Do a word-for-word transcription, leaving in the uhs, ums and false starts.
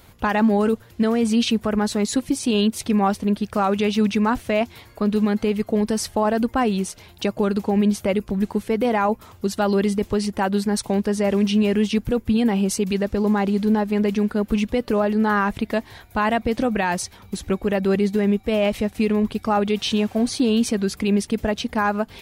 Para Moro, não existem informações suficientes que mostrem que Cláudia agiu de má fé quando manteve contas fora do país. De acordo com o Ministério Público Federal, os valores depositados nas contas eram dinheiros de propina recebida pelo marido na venda de um campo de petróleo na África para a Petrobras. Os procuradores do M P F afirmam que Cláudia tinha consciência dos crimes que praticava